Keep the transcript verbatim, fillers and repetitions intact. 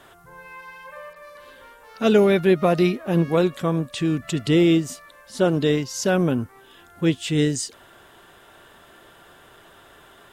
Hello everybody, and welcome to today's Sunday sermon, which is